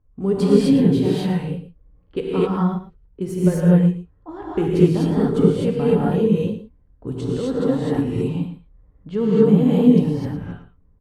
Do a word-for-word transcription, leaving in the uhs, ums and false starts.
مجھے شک ہے کہ آپ اس بڑے اور پیچیدہ موضوع کے بارے میں کچھ تو جانتے ہیں جو میں نہیں جانتا۔